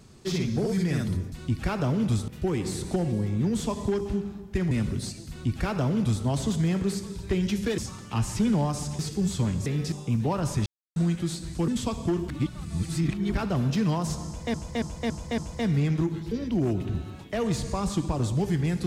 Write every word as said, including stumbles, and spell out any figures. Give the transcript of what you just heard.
em movimento, e cada um dos, pois, como em um só corpo, temos membros, e cada um dos nossos membros tem diferenças. Assim nós, as funções, embora sejam muitos, por um só corpo, e cada um de nós é, é, é, é, é membro um do outro. É o espaço para os movimentos